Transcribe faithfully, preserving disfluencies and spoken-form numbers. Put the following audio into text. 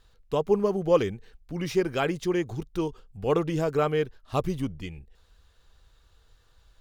তপনবাবু বলেন, পুলিশের গাড়ি চড়ে ঘুরত বড়ডিহা গ্রামের হাফিজ উদ্দিন